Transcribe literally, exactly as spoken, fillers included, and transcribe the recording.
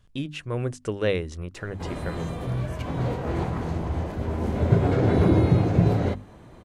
Each moment's delay is an eternity for me.